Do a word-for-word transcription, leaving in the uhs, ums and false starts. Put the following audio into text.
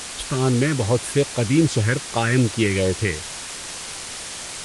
ہندوستان میں بہت سے قدیم شہر قائم کیے گئے تھے۔